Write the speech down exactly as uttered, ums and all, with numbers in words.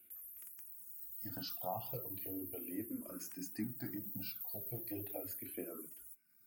Ihre Sprache und ihr Überleben als distinkte ethnische Gruppe gilt als gefährdet.